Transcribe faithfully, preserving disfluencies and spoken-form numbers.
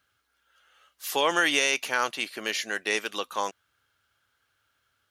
Former Yei County Commissioner David Lecompte